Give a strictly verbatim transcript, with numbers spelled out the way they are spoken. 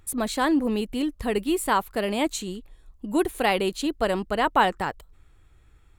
स्मशानभूमीतील थडगी साफ करण्याची गुड फ्रायडेची परंपरा पाळतात.